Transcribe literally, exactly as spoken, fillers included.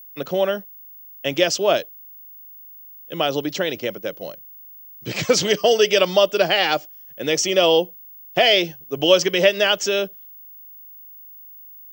the corner. And guess what? It might as well be training camp at that point because we only get a month and a half. And next thing you know, hey, the boys going to be heading out to